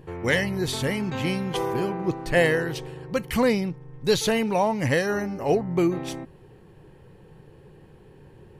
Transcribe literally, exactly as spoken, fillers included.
wearing the same jeans filled with tears, but clean, the same long hair and old boots.